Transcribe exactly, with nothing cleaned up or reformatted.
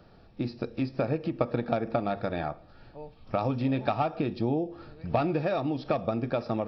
इस इस तरह की पत्रकारिता ना करें आप। राहुल जी ने कहा कि जो बंद है हम उसका बंद का समर्थन